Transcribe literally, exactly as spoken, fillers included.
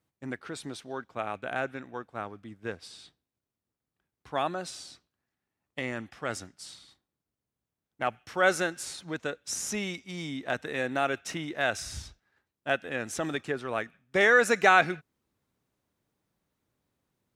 in the Christmas word cloud, the Advent word cloud would be this: promise and presence. Now, presence with a C E at the end, not a T S at the end. Some of the kids were like, there is a guy who